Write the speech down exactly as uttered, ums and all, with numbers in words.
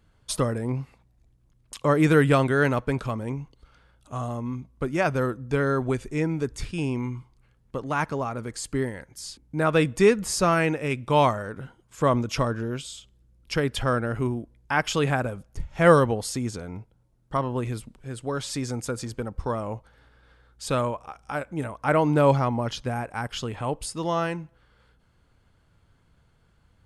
starting are either younger and up and coming. Um, but yeah, they're they're within the team, but lack a lot of experience. Now, they did sign a guard from the Chargers, Trey Turner, who actually had a terrible season, probably his his worst season since he's been a pro. So I you know I don't know how much that actually helps the line.